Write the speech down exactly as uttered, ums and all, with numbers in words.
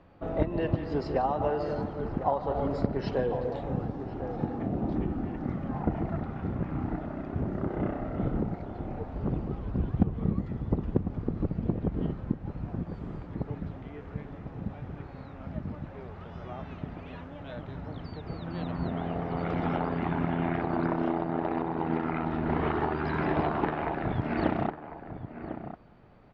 Ende dieses Jahres außer Dienst gestellt.